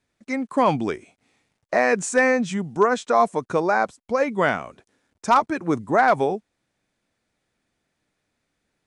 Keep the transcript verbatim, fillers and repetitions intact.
and crumbly. Add sands you brushed off a collapsed playground. Top it with gravel